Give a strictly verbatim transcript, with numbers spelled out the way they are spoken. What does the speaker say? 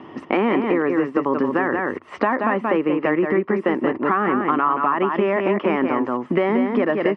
and irresistible desserts. Start by saving thirty-three percent with Prime on all body care and candles. Then get a